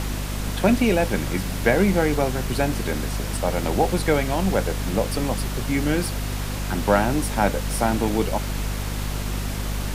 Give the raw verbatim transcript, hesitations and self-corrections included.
twenty eleven is very, very well represented in this list. I don't know what was going on, whether lots and lots of perfumers and brands had sandalwood on